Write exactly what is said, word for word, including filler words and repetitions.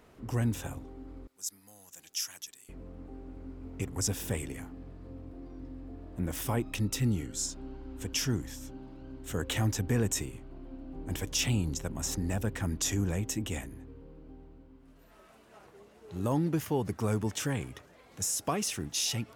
Grenfell was more than a tragedy. It was a failure. And the fight continues for truth, for accountability, and for change that must never come too late again. Long before the global trade, the spice routes shaped